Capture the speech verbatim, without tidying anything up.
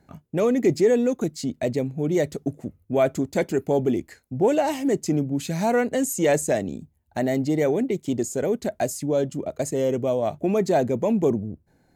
na wani gajeren lokaci a jamhuriya ta uku, wato Third Republic. Bola Ahmed Tinubu shahararren ɗan siyasa ne a Najeriya wanda ke da sarautar Asiwaju a ƙasar Yarbawa kuma jagaban bargu.